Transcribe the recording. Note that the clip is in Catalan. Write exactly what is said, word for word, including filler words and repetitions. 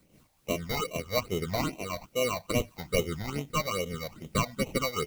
També es va fer mai a l'Escola Pràctica de Música de la Universitat de Praga.